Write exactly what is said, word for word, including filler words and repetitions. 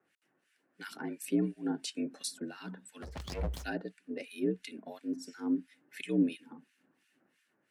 Nach einem viermonatigen Postulat wurde sie ausgekleidet und erhielt den Ordensnamen Philomena.